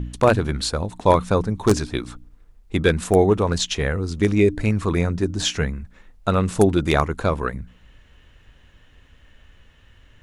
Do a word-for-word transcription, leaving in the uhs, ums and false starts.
In spite of himself, Clark felt inquisitive. He bent forward on his chair as Villiers painfully undid the string and unfolded the outer covering.